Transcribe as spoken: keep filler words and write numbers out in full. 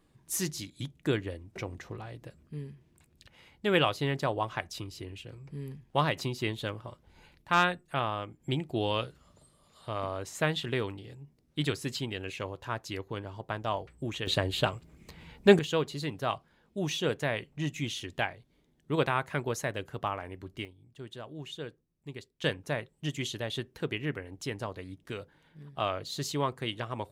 自己一个人种出来的。嗯，那位老先生叫王海清先生。嗯，王海清先生哈，他啊、呃，民国呃三十六年，一九四七年的时候，他结婚，然后搬到雾社山上。那个时候，其实你知道，雾社在日据时代，如果大家看过《赛德克巴莱》那部电影，就会知道雾社那个镇在日据时代是特别日本人建造的一个，呃，是希望可以让他们